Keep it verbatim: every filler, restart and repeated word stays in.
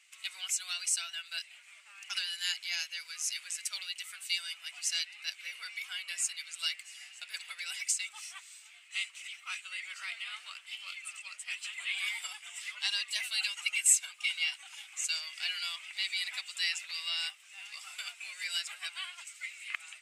every once in a while we saw them, but other than that, yeah, there was it was a totally different feeling, like you said, that they were behind us, and it was like a bit more relaxing. And can you quite believe it right now? What, what what's happening to you? I don't, definitely don't think it's sunk in yet. So I don't know. Maybe in a couple days we'll uh, we'll, we'll realize what happened.